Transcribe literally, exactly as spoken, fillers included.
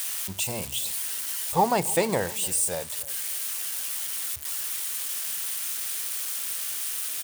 and changed. Pull my finger, she said.